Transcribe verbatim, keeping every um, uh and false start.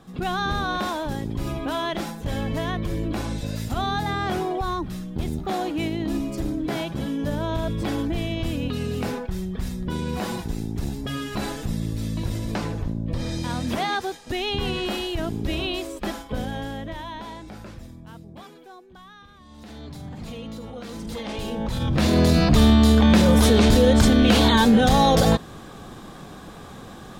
Broad, but it's a hurting. All I want is for you to make love to me. I'll never be your beast of burden. I've walked on mine. I hate the world today. You're so good to me, I know that.